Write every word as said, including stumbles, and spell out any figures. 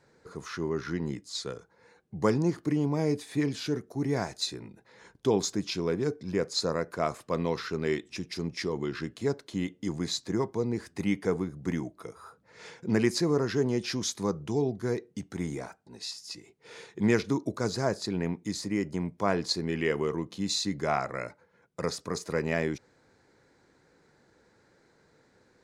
ехавшего жениться. Больных принимает фельдшер Курятин, толстый человек лет сорока в поношенной чечунчевой жакетке и в истрепанных триковых брюках. На лице выражение чувства долга и приятности. Между указательным и средним пальцами левой руки сигара, распространяющая